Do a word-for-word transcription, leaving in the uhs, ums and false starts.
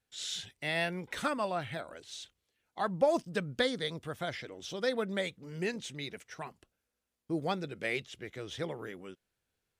and Kamala Harris are both debating professionals, so they would make mincemeat of Trump, who won the debates because Hillary was